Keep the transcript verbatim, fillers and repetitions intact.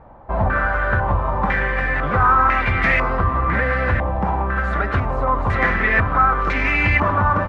Já, ty, my, jsme ti, co v sobě patří.